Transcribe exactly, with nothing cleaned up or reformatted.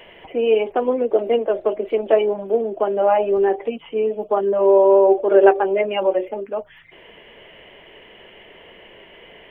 Sí, estamos muy contentos porque siempre hay un boom cuando hay una crisis o cuando ocurre la pandemia, por ejemplo.